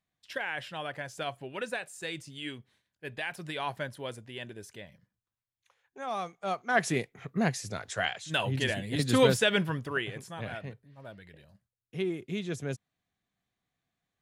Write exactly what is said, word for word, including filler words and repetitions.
trash and all that kind of stuff. But what does that say to you that that's what the offense was at the end of this game? No, um, uh, Maxey, Maxey's not trash. No, he get out. He's he two of missed. seven from three. It's not, yeah. that, not that big a deal. He he just missed